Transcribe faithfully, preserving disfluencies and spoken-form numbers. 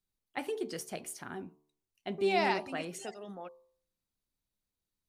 I think it just takes time and being yeah, in a place. I think it's a little more